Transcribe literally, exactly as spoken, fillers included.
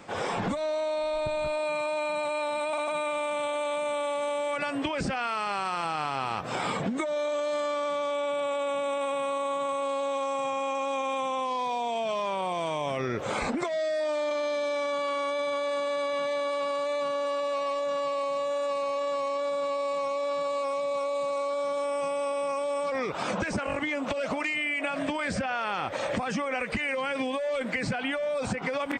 Gol Andueza. Gol. Gol. De Sarmiento de Junín. Andueza. Falló el arquero, eh, dudó en que salió, se quedó a mi